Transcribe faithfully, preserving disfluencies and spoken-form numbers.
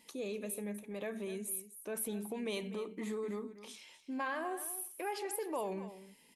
Ok, vai ser minha primeira vez. Tô assim, com medo, juro. Mas eu acho que vai ser bom.